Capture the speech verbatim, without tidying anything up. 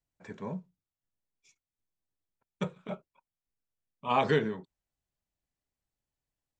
같아도. 아, 그래요.